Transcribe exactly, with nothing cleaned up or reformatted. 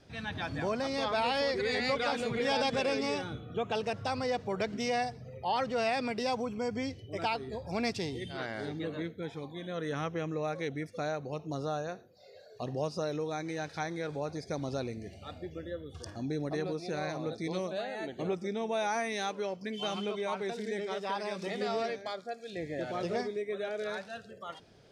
बोलेंगे भाई, इन लोग का शुक्रिया अदा करेंगे जो कलकत्ता में यह प्रोडक्ट दिया है, और जो है मीडिया बूझ में भी एक होने चाहिए। हम लोग बीफ के शौकीन है और यहाँ पे हम लोग आके बीफ खाया, बहुत मज़ा आया और बहुत सारे लोग आएंगे यहाँ खाएंगे और बहुत इसका मज़ा लेंगे। आप भी बढ़िया बूझ से, हम भी बढ़िया बूझ से आए, हम लोग तीनों हम लोग तीनों भाई आए हैं यहाँ पे। ओपनिंग था हम लोग यहाँ पे इसीलिए पार्सल भी लेके जा रहे हैं, पार्सल भी लेके जा रहे हैं।